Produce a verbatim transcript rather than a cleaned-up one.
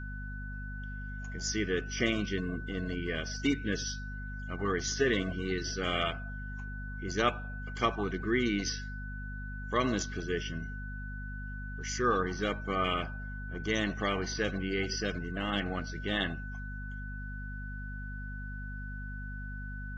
You can see the change in, in the uh, steepness of where he's sitting. He is uh, he's up a couple of degrees from this position for sure. He's up uh, again probably seventy-eight, seventy-nine once again.